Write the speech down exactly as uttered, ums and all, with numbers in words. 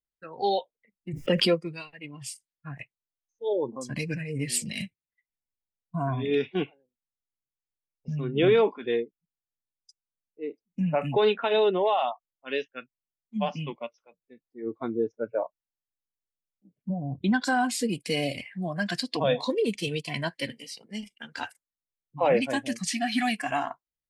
を言った記憶があります。はい。そうなんですそれぐらいですね。ね。はい。ええそのニューうんうん。ヨークで、え、うんうん。学校に通うのは、あれですか、バスとうんうん。か使ってっていう感じですか、じゃあ。もう田舎すぎて、もうなんかちょっとはい。もうコミュニティみたいになってるんですよね。なんか、もうアはい、はい、メリカってはい。土地が広いから、